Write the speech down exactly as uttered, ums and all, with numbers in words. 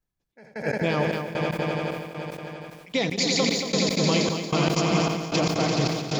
Now, again, this is something that might just back